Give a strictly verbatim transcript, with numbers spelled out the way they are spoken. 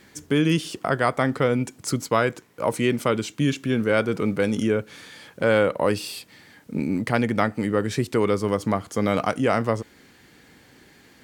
billig ergattern könnt, zu zweit auf jeden Fall das Spiel spielen werdet und wenn ihr äh, euch keine Gedanken über Geschichte oder sowas macht, sondern ihr einfach